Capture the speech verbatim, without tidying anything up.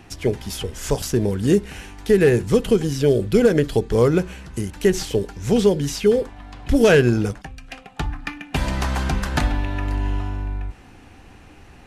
Questions qui sont forcément liées. Quelle est votre vision de la métropole et quelles sont vos ambitions pour elle ?